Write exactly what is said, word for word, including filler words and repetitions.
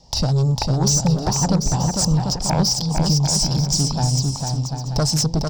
Für einen großen Badeplatz mit ausgiebigem Seezugang. Das ist ein